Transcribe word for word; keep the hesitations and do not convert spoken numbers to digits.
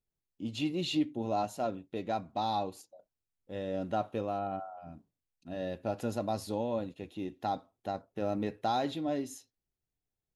e dirigir por lá, sabe? Pegar balsa, é, andar pela, é, pela Transamazônica, que tá, tá pela metade, mas